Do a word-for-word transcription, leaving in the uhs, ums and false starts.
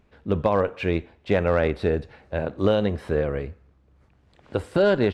laboratory-generated uh, learning theory. The third issue